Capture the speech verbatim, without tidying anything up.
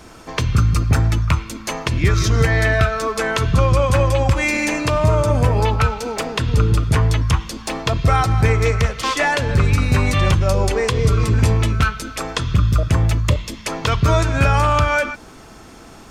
Israel, we're going home. The prophet shall lead the way. The good Lord